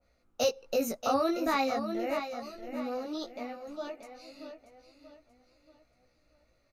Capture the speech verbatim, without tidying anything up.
It is owned it is by the Berkshire Airport.